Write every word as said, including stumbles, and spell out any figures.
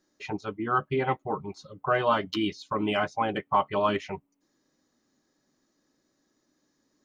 of European importance of greylag geese from the Icelandic population.